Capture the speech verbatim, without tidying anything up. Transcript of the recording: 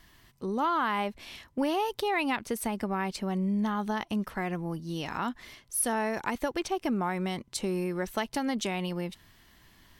Live, we're gearing up to say goodbye to another incredible year. So I thought we'd take a moment to reflect on the journey we've